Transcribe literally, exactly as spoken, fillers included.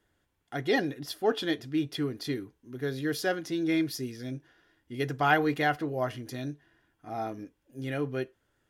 again, it's fortunate to be two and two because you're a seventeen game season. You get the bye week after Washington, um, you know, but